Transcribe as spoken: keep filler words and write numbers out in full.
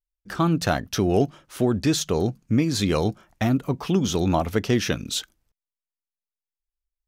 Contact tool for distal, mesial, and occlusal modifications.